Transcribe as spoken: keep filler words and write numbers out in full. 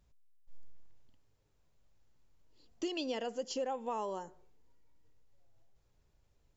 ты меня разочаровала